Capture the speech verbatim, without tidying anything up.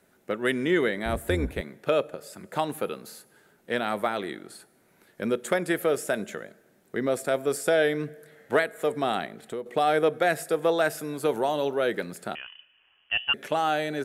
but renewing our thinking, purpose, and confidence in our values. In the twenty-first century, we must have the same breadth of mind to apply the best of the lessons of Ronald Reagan's time. Decline is